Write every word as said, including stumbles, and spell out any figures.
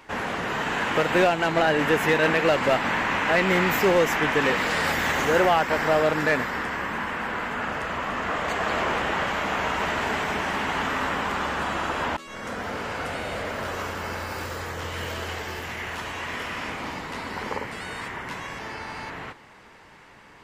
ഇപ്പുറത്ത് കാണുന്ന നമ്മൾ അൽ ജസീറൻ്റെ ക്ലബ്ബാണ്. അത് നിംസ് ഹോസ്പിറ്റല്. ഇതൊരു വാട്ടർ ടവറിൻ്റെ ആണ്.